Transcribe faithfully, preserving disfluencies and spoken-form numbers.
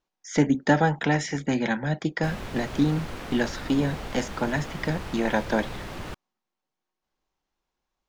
Se dictaban clases de gramática, latín, filosofía, escolástica y oratoria.